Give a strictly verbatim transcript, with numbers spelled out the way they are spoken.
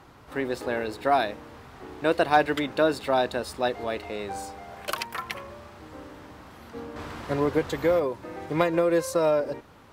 Previous layer is dry. Note that Hydro Bead does dry to a slight white haze. And we're good to go. You might notice uh, a